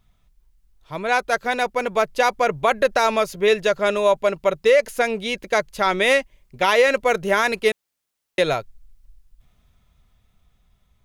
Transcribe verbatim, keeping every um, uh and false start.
हमरा तखन अपन बच्चा पर बड्ड तामस भेल जखन ओ अपन प्रत्येक सङ्गीत कक्षामे गायन पर ध्यान केन्द्रित कयलक।